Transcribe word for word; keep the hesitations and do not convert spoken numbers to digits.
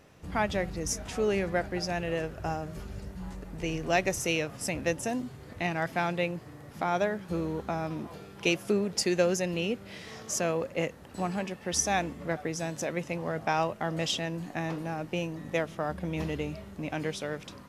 The project is truly a representative of the legacy of Saint Vincent and our founding father, who um, gave food to those in need. So it one hundred percent represents everything we're about, our mission, and uh, being there for our community and the underserved.